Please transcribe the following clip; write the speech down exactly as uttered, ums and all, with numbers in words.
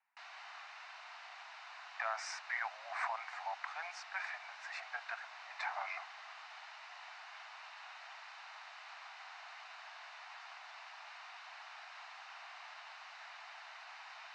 Das Büro von Frau Prinz befindet sich in der dritten Etage.